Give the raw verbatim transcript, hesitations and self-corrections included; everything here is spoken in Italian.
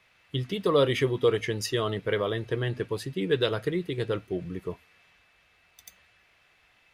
Il titolo ha ricevuto recensioni prevalentemente positive dalla critica e dal pubblico.